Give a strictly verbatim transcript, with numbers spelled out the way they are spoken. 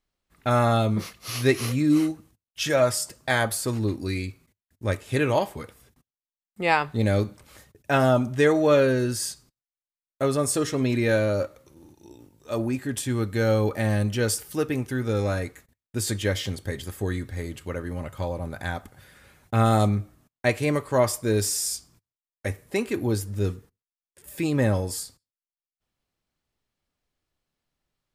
um, that you just absolutely like hit it off with. Yeah. You know, um, there was, I was on social media a week or two ago and just flipping through the, like the suggestions page, the For You page, whatever you want to call it on the app. Um, I came across this, I think it was the females